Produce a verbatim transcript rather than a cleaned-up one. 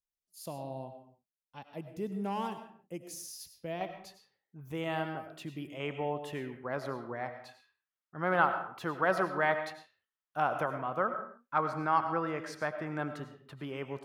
saw, I, I did not expect them to be able to resurrect, or maybe not, to resurrect uh, their mother. I was not really expecting them to, to be able